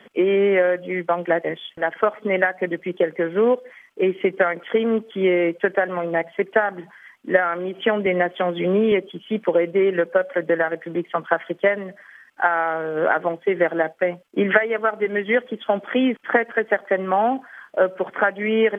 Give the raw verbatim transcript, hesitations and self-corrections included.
et euh, du Bangladesh. La force n'est là que depuis quelques jours et c'est un crime qui est totalement inacceptable. La mission des Nations Unies est ici pour aider le peuple de la République centrafricaine à euh, avancer vers la paix. Il va y avoir des mesures qui seront prises très très certainement euh, pour traduire